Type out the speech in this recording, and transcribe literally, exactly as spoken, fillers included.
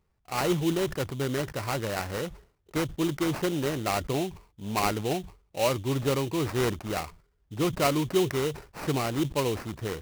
آئے ہولے قصبے میں کہا گیا ہے کہ پلکیشن نے لاٹوں، مالووں اور گرجروں کو زیر کیا جو چالوکیوں کے شمالی پڑوسی تھے۔